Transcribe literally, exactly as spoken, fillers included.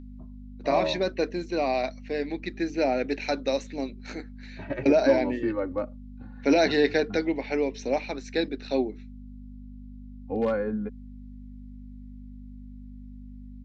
ما تعرفش بقى اه. انت تنزل على فاهم، ممكن تنزل على بيت حد اصلا. فلا انت يعني، ونصيبك بقى. فلا هي كانت تجربة حلوة بصراحة، بس كانت بتخوف. هو ال...